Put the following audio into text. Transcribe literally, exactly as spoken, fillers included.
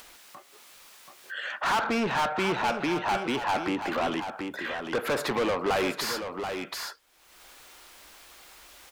Happy, happy, happy, happy, happy Diwali. The festival of lights.